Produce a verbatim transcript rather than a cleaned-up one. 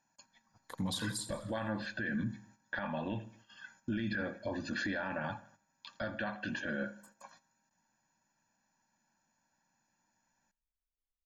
One of them, Kamal, leader of the Fianna, abducted her.